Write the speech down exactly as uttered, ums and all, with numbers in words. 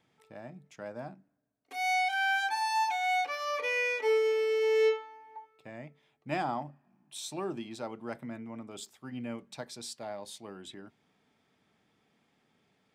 Okay, try that. Okay, now slur these. I would recommend one of those three-note Texas-style slurs here.